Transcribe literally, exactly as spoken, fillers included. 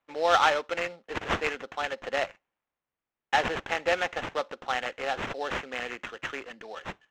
more eye-opening is the state of the planet today. As this pandemic has swept the planet, it has forced humanity to retreat indoors.